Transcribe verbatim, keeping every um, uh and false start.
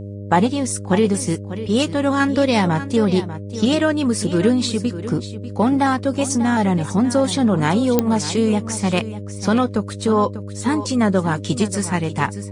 バレディウス・コルドゥス、ピエトロ・アンドレア・マッティオリ、ヒエロニムス・ブルンシュビック、コンラート・ゲスナーらの本草書の内容が集約され、その特徴、産地などが記述された。